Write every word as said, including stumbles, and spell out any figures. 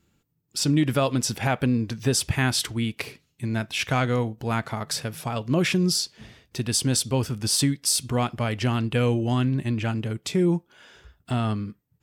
Some new developments have happened this past week in that the Chicago Blackhawks have filed motions to dismiss both of the suits brought by John Doe one and John Doe two. Um,